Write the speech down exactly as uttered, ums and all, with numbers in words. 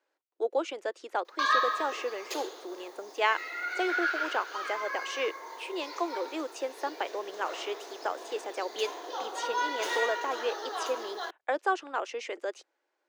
我国选择提早退休的教师人数逐年增加。教育部副部长黄家和表示，去年共有六千三百多名老师提早卸下教鞭，比前一年多了大约一千名，而造成老师选择提